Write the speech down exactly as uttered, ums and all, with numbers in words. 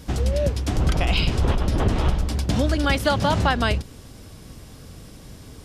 Okay. Holding myself up by my